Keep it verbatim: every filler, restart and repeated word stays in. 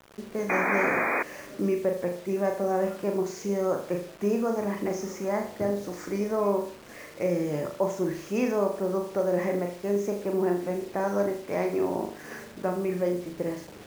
Desde mi perspectiva, toda vez que hemos sido testigos de las necesidades que han sufrido eh, o surgido producto de las emergencias que hemos enfrentado en este año dos mil veintitrés.